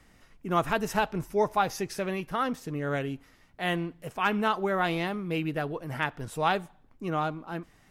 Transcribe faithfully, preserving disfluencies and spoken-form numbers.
You know, I've had this happen four, five, six, seven, eight times to me already. And if I'm not where I am, maybe that wouldn't happen. So I've, you know, I'm, I'm,